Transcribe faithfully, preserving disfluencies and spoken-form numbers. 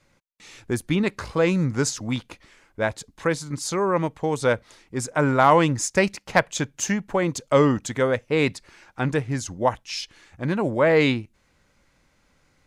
There's been a claim this week that President Cyril Ramaphosa is allowing State Capture two point oh to go ahead under his watch. And in a way,